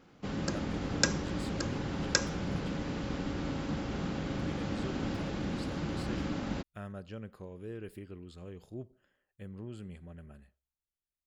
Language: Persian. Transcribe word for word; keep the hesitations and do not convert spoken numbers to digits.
احمد جان کاوه رفیق روزهای خوب امروز میهمان منه.